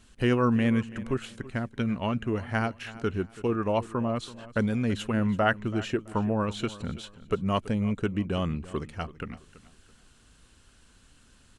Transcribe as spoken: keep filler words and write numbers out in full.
Taylor managed to push the captain onto a hatch that had floated off from us, and then they swam back to the ship for more assistance, but nothing could be done for the captain.